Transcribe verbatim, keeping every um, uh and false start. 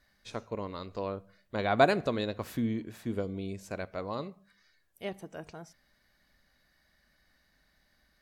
és akkor onnantól megáll. Bár nem tudom, hogy ennek a fű, fűvön mi szerepe van. Érthetetlen.